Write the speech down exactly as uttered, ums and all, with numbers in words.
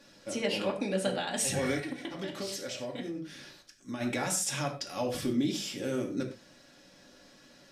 Sie erschrocken, oder, dass er da ist. Ich habe mich kurz erschrocken. Mein Gast hat auch für mich äh, eine